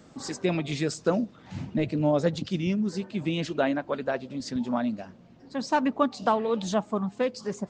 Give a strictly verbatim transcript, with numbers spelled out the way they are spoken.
um sistema de gestão, né, que nós adquirimos e que vem ajudar aí na qualidade do ensino de Maringá. O senhor sabe quantos downloads já foram feitos desse